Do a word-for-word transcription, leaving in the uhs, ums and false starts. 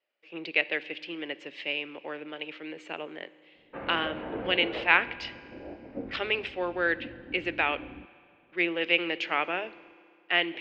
looking to get their fifteen minutes of fame or the money from the settlement, um, when in fact, coming forward is about reliving the trauma and